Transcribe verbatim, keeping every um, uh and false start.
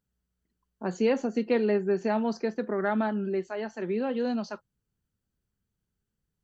Así es, así que les deseamos que este programa les haya servido. Ayúdenos a